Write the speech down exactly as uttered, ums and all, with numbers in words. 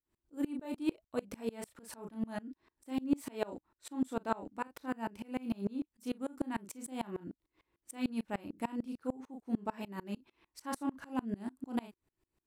ओरैबायदि अध्यादेश फोसावदोंमोन जायनि सायाव संसदआव बाथ्रा दान्थेलायनायनि जेबो गोनांथि जायामोन, जायनिफ्राय गान्धीखौ हुकुम बाहायनानै सासन खालामनो गनाय